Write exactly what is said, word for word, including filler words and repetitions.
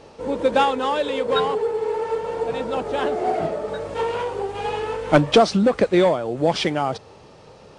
Put it down oil, you go off. There is no chance. And just look at the oil washing out.